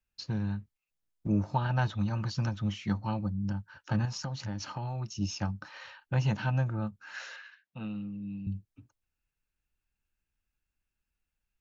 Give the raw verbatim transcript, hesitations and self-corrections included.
是五花那种，要么是那种雪花纹的，反正烧起来超级香，而且它那个，嗯，